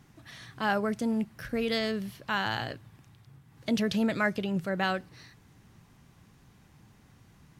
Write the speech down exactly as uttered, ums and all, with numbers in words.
Uh, worked in creative uh, entertainment marketing for about